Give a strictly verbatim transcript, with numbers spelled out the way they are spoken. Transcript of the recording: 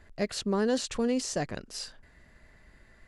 x minus twenty seconds.